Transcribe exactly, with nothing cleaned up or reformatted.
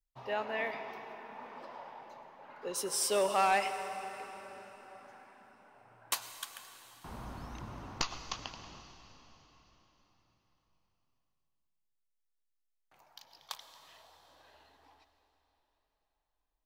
Down there. This is so high.